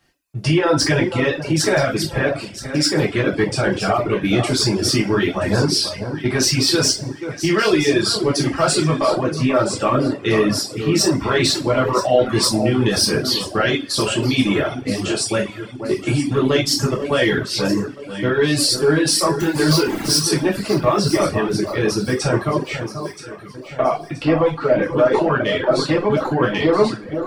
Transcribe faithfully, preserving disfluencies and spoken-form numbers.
Deion's going to get, he's going to have his pick. He's going to get a big-time job. It'll be interesting to see where he lands because he's just, he really is. What's impressive about what Deion's done is he's embraced whatever all this newness is, right? Social media, and just like, he relates to the players. And there is there is something, there's a significant buzz about him as a, as a big-time coach. Uh, give him credit, right? With coordinators. Give him, with coordinators. Give him,